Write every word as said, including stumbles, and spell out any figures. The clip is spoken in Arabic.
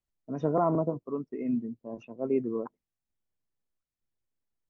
انا شغال عامه فرونت اند. انت شغال ايه دلوقتي؟